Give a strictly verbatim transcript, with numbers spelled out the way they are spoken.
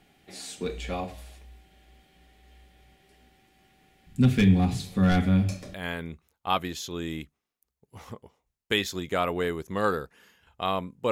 Switch off. Nothing lasts forever. And obviously, basically got away with murder. Um, but